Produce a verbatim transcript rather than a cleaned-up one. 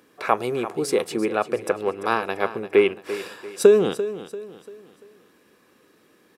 ทำให้มีผู้เสียชีวิตแล้วเป็นจำนวนมากนะครับคุณกรีนซึ่ง